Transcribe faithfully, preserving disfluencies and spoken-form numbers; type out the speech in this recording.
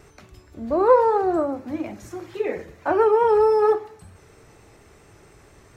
Boo! Hey, I'm still here.